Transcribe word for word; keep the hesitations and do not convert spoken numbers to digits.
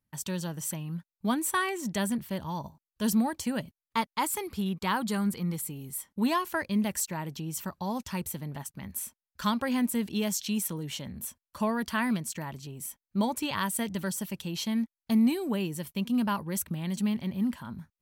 Investors are the same. One size doesn't fit all. There's more to it. At S and P Dow Jones Indices, we offer index strategies for all types of investments. Comprehensive E S G solutions, core retirement strategies, multi-asset diversification, and new ways of thinking about risk management and income.